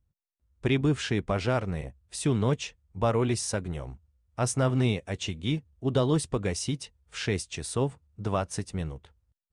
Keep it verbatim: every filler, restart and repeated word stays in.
Прибывшие пожарные всю ночь боролись с огнем. Основные очаги удалось погасить в шесть часов двадцать минут.